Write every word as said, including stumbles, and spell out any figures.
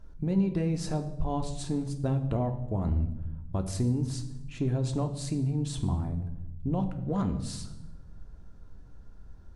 Many days have passed since that dark one, but since she has not seen him smile, not once.